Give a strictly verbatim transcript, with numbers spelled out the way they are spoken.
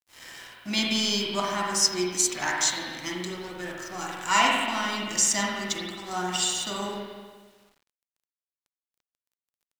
Maybe we'll have a sweet distraction and do a little bit of collage. I find assemblage and collage so